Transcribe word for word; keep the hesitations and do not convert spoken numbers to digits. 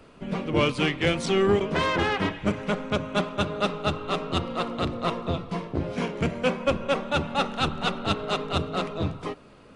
It was against the rules.